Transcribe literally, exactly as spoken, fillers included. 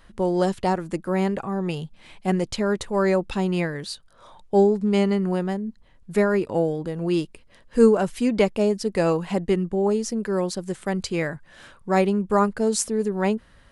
left out of the Grand Army and the Territorial Pioneers, old men and women, very old and weak, who a few decades ago had been boys and girls of the frontier, riding broncos through the rank